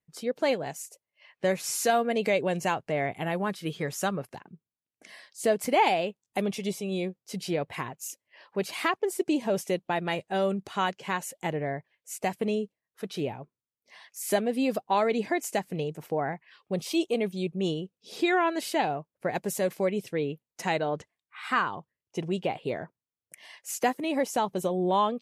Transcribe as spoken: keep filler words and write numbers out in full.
to your playlist. There's so many great ones out there, and I want you to hear some of them. So today, I'm introducing you to Geopats, which happens to be hosted by my own podcast editor, Stephanie Fuccio. Some of you have already heard Stephanie before when she interviewed me here on the show for episode forty-three, titled, How Did We Get Here? Stephanie herself is a long